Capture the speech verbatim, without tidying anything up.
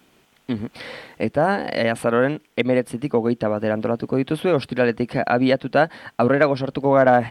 Eta azaroaren hemeretzitik hogeita batera antolatuko dituzue, ostiraletik abiatuta, aurrera gozartuko gara